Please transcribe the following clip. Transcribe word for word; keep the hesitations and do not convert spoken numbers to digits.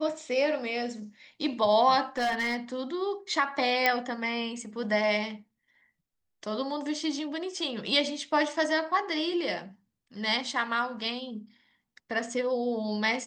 roceiro mesmo. E bota, né? Tudo chapéu também, se puder. Todo mundo vestidinho bonitinho. E a gente pode fazer a quadrilha, né? Chamar alguém para ser o mestre